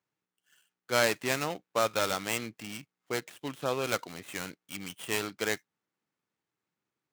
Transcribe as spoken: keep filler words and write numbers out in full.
Gaetano Badalamenti fue expulsado de la comisión y Michel Greco